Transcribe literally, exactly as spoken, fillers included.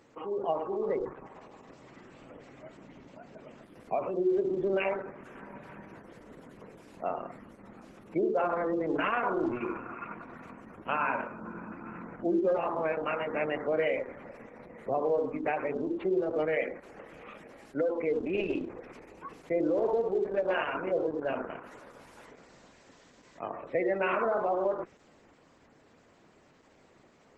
Two or two days. অশরীরে কিছু নাই, কিন্তু আমরা যদি না বুঝি আর উল্টো রকমের মানে টানে করে ভগবত গীতাকে বিচ্ছিন্ন করে লোককে দিই, সে লোকও বুঝবে না, আমিও বুঝলাম না। সেই জন্য আমরা ভগবত